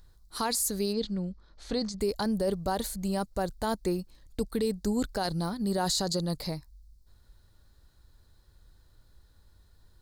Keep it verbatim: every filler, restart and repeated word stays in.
ਹਰ ਸਵੇਰ ਨੂੰ ਫਰਿੱਜ ਦੇ ਅੰਦਰ ਬਰਫ਼ ਦੀਆਂ ਪਰਤਾਂ ਦੇ ਟੁਕੜੇ ਦੂਰ ਕਰਨਾ ਨਿਰਾਸ਼ਾਜਨਕ ਹੈ।